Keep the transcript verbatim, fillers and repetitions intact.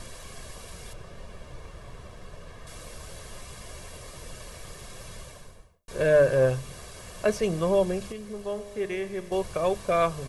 É, é. Assim, normalmente eles não vão querer rebocar o carro,